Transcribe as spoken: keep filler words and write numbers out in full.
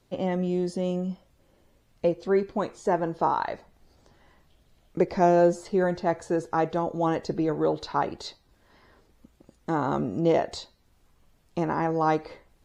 am using a three point seven five because here in Texas, I don't want it to be a real tight um, knit. And I like